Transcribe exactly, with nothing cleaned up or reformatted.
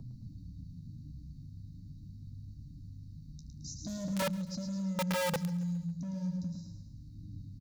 Старый ветеран